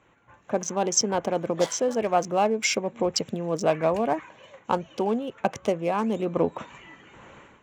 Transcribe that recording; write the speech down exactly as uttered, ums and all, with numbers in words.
как звали сенатора друга Цезаря, возглавившего против него заговора, Антоний Октавиан или Брук.